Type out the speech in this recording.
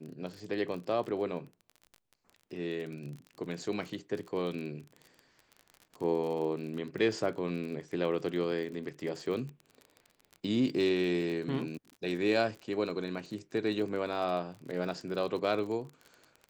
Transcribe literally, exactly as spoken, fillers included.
no sé si te había contado, pero bueno, eh, comencé un magíster con, con mi empresa, con este laboratorio de, de investigación. Y ¿Mm? eh, la idea es que, bueno, con el magíster ellos me van a, me van a ascender a otro cargo